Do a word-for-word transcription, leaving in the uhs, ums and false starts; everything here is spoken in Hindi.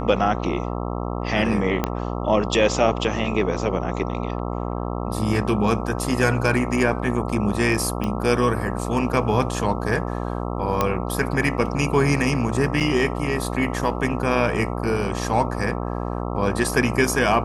बना के हैंडमेड, और जैसा आप चाहेंगे वैसा बना के देंगे। जी, ये तो बहुत अच्छी जानकारी दी आपने, क्योंकि मुझे स्पीकर और हेडफोन का बहुत शौक है, और सिर्फ मेरी पत्नी को ही नहीं, मुझे भी एक ये स्ट्रीट शॉपिंग का एक शौक है। और जिस तरीके से आप